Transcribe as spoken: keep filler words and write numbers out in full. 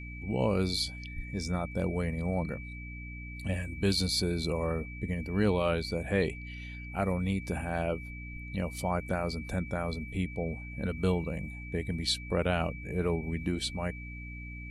was is not that way any longer. And businesses are beginning to realize that, hey, I don't need to have, you know, five thousand, ten thousand people in a building. They can be spread out. It'll reduce my